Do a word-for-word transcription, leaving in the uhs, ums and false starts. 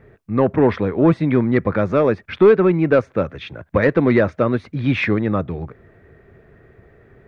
Но прошлой осенью мне показалось, что этого недостаточно, поэтому я останусь еще ненадолго.